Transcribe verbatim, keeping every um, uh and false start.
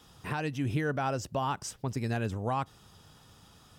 How did you hear about us box? Once again, that is rock